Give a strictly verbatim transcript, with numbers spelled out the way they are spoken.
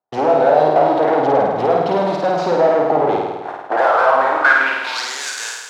Joan, eh? Ha dit el Joan. Joan, quina distància va recobrir? Ja, realment,